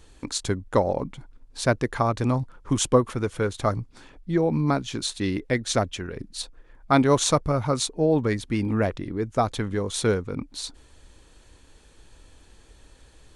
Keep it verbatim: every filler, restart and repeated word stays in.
"Thanks to God," said the cardinal, who spoke for the first time, "your majesty exaggerates, and your supper has always been ready with that of your servants."